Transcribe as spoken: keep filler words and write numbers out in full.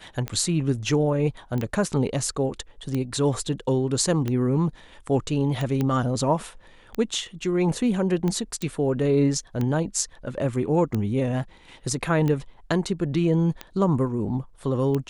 and proceed with joy under cousinly escort to the exhausted old assembly room, fourteen heavy miles off, which, during three hundred and sixty-four days and nights of every ordinary year, is a kind of Antipodean lumber room full of old